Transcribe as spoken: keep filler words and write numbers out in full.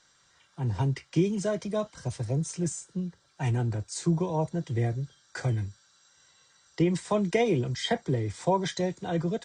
anhand gegenseitiger Präferenzlisten einander zugeordnet werden können. Dem von Gale und Shapley vorgestellten Algorithmus